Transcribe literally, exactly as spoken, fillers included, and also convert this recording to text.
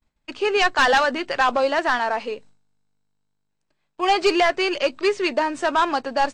देखील या कालावधीत राबविला जाणार आहे। पुणे जिल्ह्यातील एकवीस विधानसभा मतदार